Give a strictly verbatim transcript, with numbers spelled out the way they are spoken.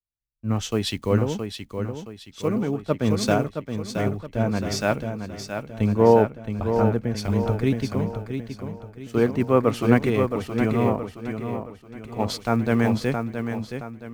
No soy psicólogo, no soy psicólogo, no soy psicólogo. Solo me gusta pensar, me gusta pensar, me gusta analizar, analizar. Tengo, tengo bastante pensamiento crítico, crítico. Soy el tipo de persona que cuestiono constantemente, constantemente.